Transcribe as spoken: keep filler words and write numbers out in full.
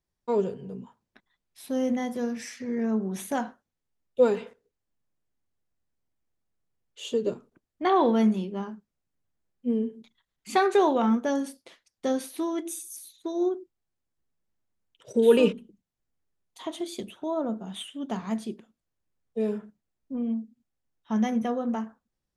要人的嘛。所以那就是五色。对，是的。那我问你一个，嗯，商纣王的的苏苏苏，狐狸。他这写错了吧？苏妲己吧？对啊。嗯，好，那你再问吧。